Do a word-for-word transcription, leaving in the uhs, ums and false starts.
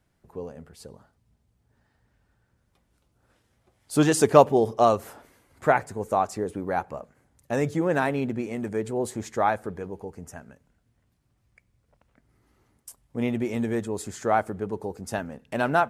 Aquila and Priscilla. So just a couple of practical thoughts here as we wrap up. I think you and I need to be individuals who strive for biblical contentment. We need to be individuals who strive for biblical contentment. And I'm not